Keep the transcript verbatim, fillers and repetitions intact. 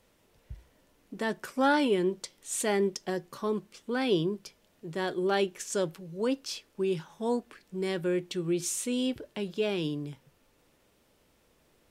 The client sent a complaint, the likes of which we hope never to receive again.